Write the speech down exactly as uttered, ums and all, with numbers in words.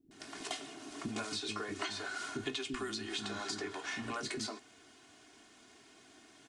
No, this is great, Lisa. It just proves that you're still unstable. And let's get some...